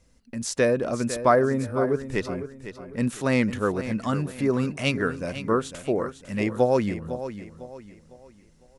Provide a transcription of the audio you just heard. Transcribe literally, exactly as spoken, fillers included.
Instead of inspiring her with pity, inflamed her with an unfeeling anger that burst forth in a volume.